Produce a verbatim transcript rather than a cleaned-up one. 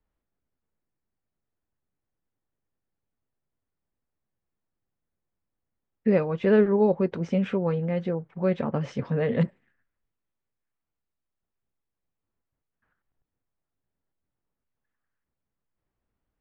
对，我觉得如果我会读心术，我应该就不会找到喜欢的人。